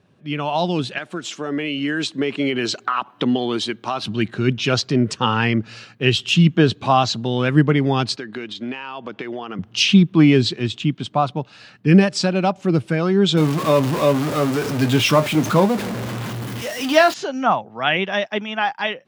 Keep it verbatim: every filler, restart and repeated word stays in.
You know, all those efforts for many years, making it as optimal as it possibly could, just in time, as cheap as possible. Everybody wants their goods now, but they want them cheaply, as, as cheap as possible. Didn't that set it up for the failures of, of, of, of the, the disruption of COVID? Yes and no, right? I, I mean, I, I